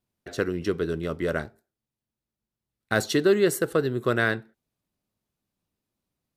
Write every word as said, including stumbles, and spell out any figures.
بچه رو اینجا به دنیا بیارن. از چه دارویی استفاده میکنن؟